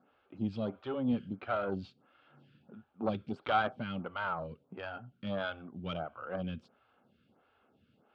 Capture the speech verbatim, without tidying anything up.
he's like doing it because like this guy found him out. Yeah. And whatever. And it's